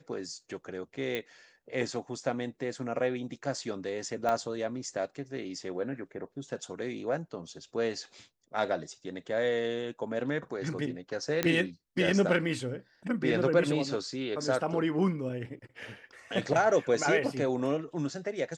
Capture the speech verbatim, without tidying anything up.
pues yo creo que eso justamente es una reivindicación de ese lazo de amistad que te dice, bueno, yo quiero que usted sobreviva, entonces pues hágale, si tiene que eh, comerme, pues lo tiene que hacer. Pide, y pidiendo permiso, ¿eh? Pidiendo, pidiendo permiso, permiso cuando, sí, cuando exacto. Está moribundo ahí. Y claro, pues sí, ver, porque sí. Uno, uno sentiría que